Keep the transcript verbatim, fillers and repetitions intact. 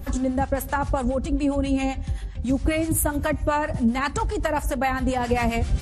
निंदा प्रस्ताव पर वोटिंग भी होनी है। यूक्रेन संकट पर नाटो की तरफ से बयान दिया गया है।